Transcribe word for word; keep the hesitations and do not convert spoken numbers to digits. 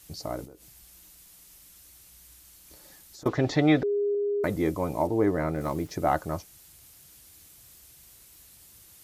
inside of it. So continue the idea going all the way around, and I'll meet you back and I'll